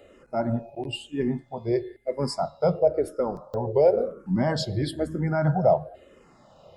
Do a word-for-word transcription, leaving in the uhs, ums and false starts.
estarem recursos e a gente poder avançar, tanto na questão urbana, comércio, risco, mas também na área rural.